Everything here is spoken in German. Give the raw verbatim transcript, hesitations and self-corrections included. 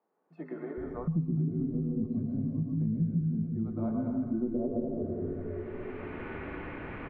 Manche Geräte sollten mit über dreißig